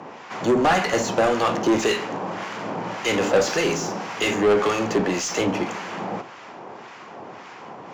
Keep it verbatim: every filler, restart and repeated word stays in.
you might as well not give it in the first place if you're going to be stingy.